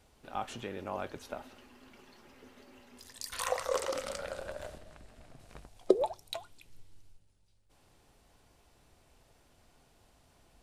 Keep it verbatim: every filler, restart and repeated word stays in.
oxygen and all that good stuff.